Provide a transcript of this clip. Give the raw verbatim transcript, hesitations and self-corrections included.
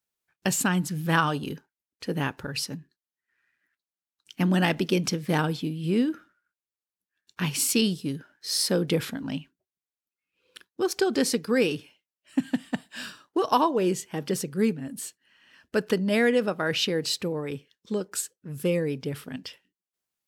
assigns value to that person. And when I begin to value you, I see you so differently. We'll still disagree. We'll always have disagreements, but the narrative of our shared story looks very different.